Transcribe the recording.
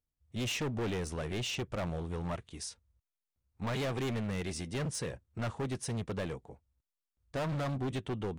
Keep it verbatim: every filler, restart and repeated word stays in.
Еще более зловеще промолвил маркиз. Моя временная резиденция находится неподалеку. Там нам будет удобно